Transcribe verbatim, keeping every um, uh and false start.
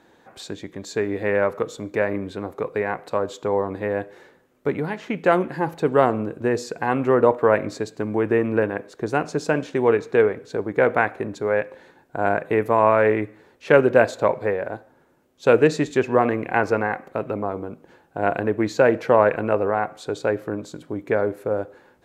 As you can see here, I've got some games and I've got the Aptide store on here. But you actually don't have to run this Android operating system within Linux, because that's essentially what it's doing. So we go back into it. Uh, if I show the desktop here, so this is just running as an app at the moment. Uh, and if we say try another app, so say for instance we go for